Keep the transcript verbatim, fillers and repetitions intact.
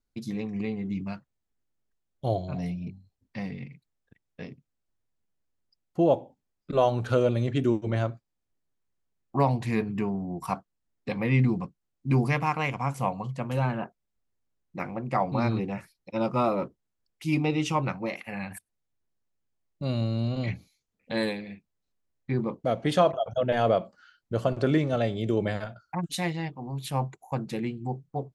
ไม่กี่เรื่องเรื่องนี้ดีมากอ๋ออะไรอย่างงี้เออเออพวกลองเทิร์นอะไรเงี้ยพี่ดูไหมครับลองเทิร์นดูครับแต่ไม่ได้ดูแบบดูแค่ภาคแรกกับภาคสองมั้งจำไม่ได้ละหนังมันเก่าอืมากเลยนะแล้วก็พี่ไม่ได้ชอบหนังแหวกนะอืมเออคือแบบแบบพี่ชอบแบบแนวแนวแบบ The Conjuring อะไรอย่างงี้ดูไหมฮะอ้าวใช่ใช่ผมก็ชอบคอนเจอริงพวกพวก